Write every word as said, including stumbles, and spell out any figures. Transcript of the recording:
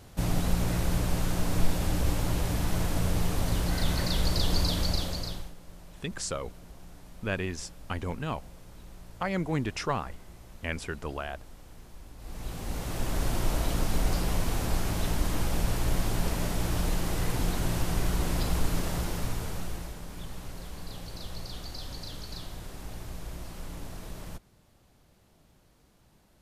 Think so? That is, I don't know. I am going to try, answered the lad.